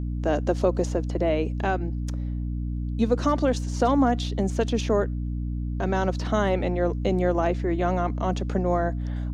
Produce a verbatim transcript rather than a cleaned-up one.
the, the focus of today. Um, you've accomplished so much in such a short amount of time in your in your life. You're a young entrepreneur.